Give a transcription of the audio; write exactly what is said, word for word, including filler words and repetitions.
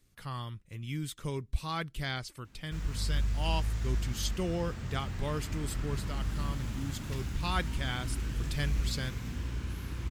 com and use code podcast for ten percent off. Go to store dot barstool sports dot com and use code podcast for ten percent